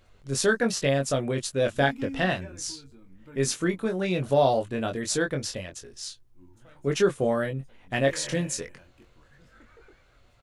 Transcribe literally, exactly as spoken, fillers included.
The circumstance on which the effect depends is frequently involved in other circumstances, which are foreign and extrinsic.